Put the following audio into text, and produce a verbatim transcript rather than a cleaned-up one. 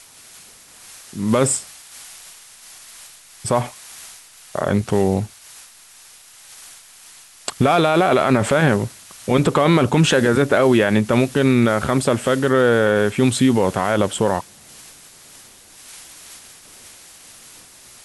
بس. صح. انتوا. لا لا لا لا، انا فاهم. وانتوا كمان مالكمش اجازات قوي، يعني انت ممكن خمسة الفجر في مصيبة، تعالى بسرعة.